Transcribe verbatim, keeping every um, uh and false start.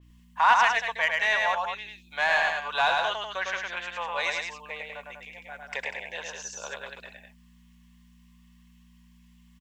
हाँ संडे को बैठते हैं और मैं बुलाल तो कुछ वही स्कूल का ये देखेंगे बात करेंगे।